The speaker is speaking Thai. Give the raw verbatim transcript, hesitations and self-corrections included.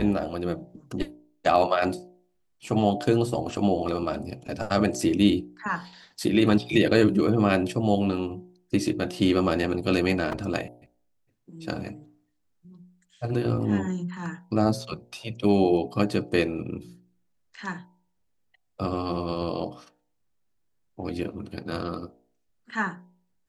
เป็นหนังมันจะแบบยาวประมาณชั่วโมงครึ่งสองชั่วโมงอะไรประมาณเนี้ยแต่ถ้าเป็นซีรีส์ค่ะซีรีส์มันเฉลี่ยก็จะอยู่ที่ประมาณชั่วโมงหนึ่งสี่สิบนาทีประมาณเนี้ยมันก็เลยไม่นานเท่าไหร่อืใช่มถ้าเรื่องใช่ค่ะล่าสุดที่ดูก็จะเป็นค่ะเออโอ้เยอะเหมือนกันนะค่ะ